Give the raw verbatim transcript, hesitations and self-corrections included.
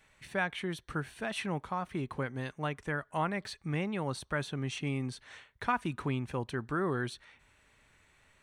Manufactures professional coffee equipment like their Onyx manual espresso machines, Coffee Queen filter brewers,